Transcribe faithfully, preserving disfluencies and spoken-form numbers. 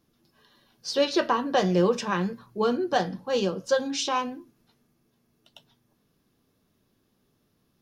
随着版本流传，文本会有增删。